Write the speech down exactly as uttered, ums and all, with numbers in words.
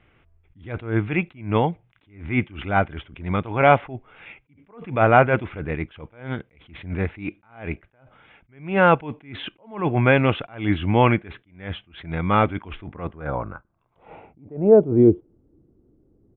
Για το ευρύ κοινό και δι τους λάτρες του κινηματογράφου, η πρώτη μπαλάντα του Φρεντερίκ Σοπέν έχει συνδεθεί άρρηκτα με μία από τις ομολογουμένως αλυσμόνητες σκηνές του σινεμά του εικοστού πρώτου αιώνα. Η ταινία του δύο